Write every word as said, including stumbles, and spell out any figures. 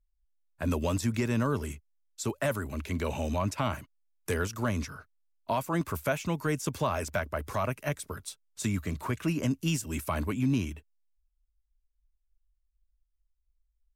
And the ones who get in early so everyone can go home on time. There's Grainger, offering professional-grade supplies backed by product experts so you can quickly and easily find what you need.